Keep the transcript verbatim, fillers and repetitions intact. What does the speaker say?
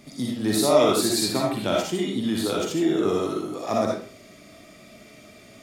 Il les a, c'est cet homme qui l'a acheté, il les a achetés euh, à ma